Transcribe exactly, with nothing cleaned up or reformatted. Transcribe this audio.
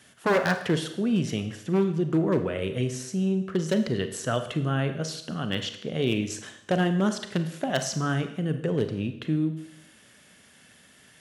For after squeezing through the doorway, a scene presented itself to my astonished gaze that I must confess my inability to